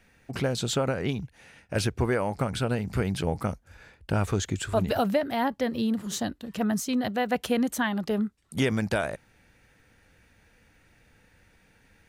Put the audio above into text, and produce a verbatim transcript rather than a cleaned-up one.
klasser, så er der en, altså på hver årgang, så er der en på ens årgang, der har fået skizofreni. Og, og hvem er den ene procent? Kan man sige, hvad, hvad kendetegner dem? Jamen, der er